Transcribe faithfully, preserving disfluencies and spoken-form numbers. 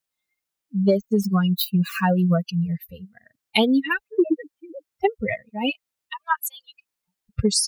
this is going to highly work in your favor. And you have to remember too, it's temporary, right? I'm not saying you can pursue